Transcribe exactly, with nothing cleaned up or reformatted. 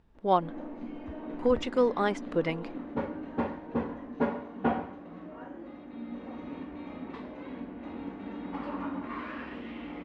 one. Portugal iced pudding.